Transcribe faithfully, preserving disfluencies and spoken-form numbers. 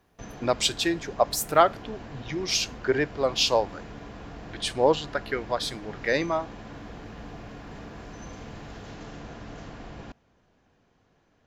na przecięciu abstraktu już gry planszowej. Być może takiego właśnie wargame'a.